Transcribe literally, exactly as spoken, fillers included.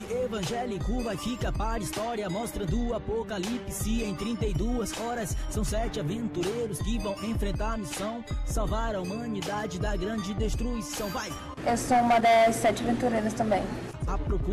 Evangélico vai ficar para a história, mostrando o apocalipse em trinta e duas horas. São sete aventureiros que vão enfrentar a missão, salvar a humanidade da grande destruição. Vai! Eu sou uma das sete aventureiras também. A procura